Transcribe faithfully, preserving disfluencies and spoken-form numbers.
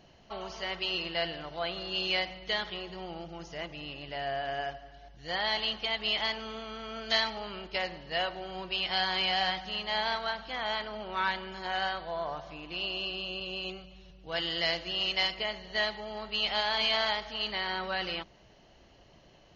سبيل الغي يتخذوه سبيلا ذلك بأنهم كذبوا بآياتنا وكانوا عنها غافلين والذين كذبوا بآياتنا ولقاء